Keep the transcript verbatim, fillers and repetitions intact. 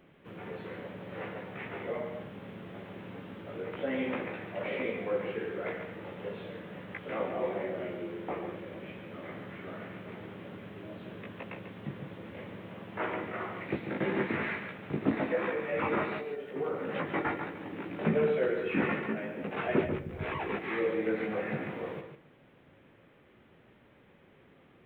The same machine works here, right? Yes, sir. So, okay, right. No, sir, it's a shame. I, I, it really doesn't work.